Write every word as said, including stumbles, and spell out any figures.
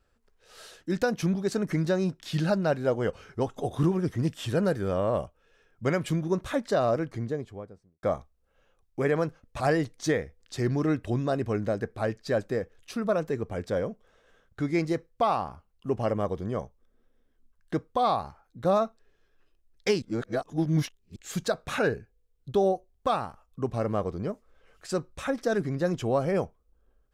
일단 중국에서는 굉장히 길한 날이라고 해요. 어, 그러고 보니까 굉장히 길한 날이다. 왜냐면 중국은 팔자를 굉장히 좋아하지 않습니까? 왜냐면 발제, 재물을 돈 많이 벌다 할 때 발제할 때 출발할 때 그 발자요. 그게 이제 빠로 발음하거든요. 그 빠가 에이 숫자 팔도 빠로 발음하거든요. 그래서 팔자를 굉장히 좋아해요.